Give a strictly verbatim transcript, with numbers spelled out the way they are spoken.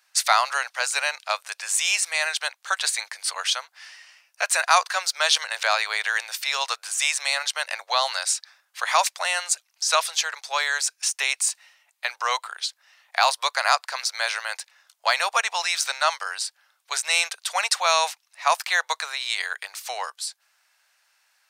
is founder and president of the Disease Management Purchasing Consortium. That's an outcomes measurement evaluator in the field of disease management and wellness for health plans, self-insured employers, states, and brokers. Al's book on outcomes measurement, Why Nobody Believes the Numbers, was named twenty twelve Healthcare Book of the Year in Forbes.